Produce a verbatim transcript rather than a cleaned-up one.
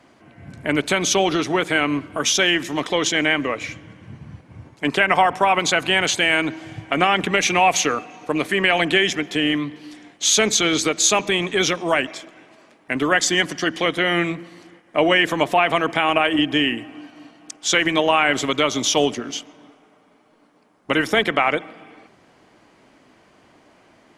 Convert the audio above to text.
and the ten soldiers with him are saved from a close-in ambush. In Kandahar province, Afghanistan, a non-commissioned officer from the female engagement team senses that something isn't right and directs the infantry platoon away from a five hundred pound I E D, saving the lives of a dozen soldiers. But if you think about it,